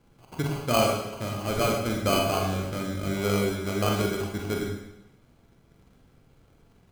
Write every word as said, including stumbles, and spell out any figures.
Sister